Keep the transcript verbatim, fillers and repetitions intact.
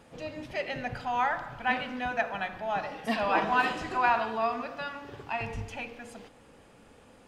Didn't fit in the car, but I didn't know that when I bought it. So I wanted to go out alone with them. I had to take this apart.